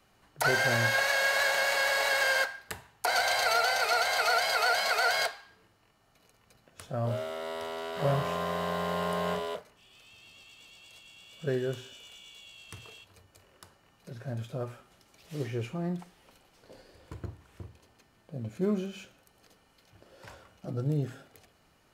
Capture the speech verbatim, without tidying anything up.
Okay. So, drums, radios, that kind of stuff, which is fine. Then the fuses underneath.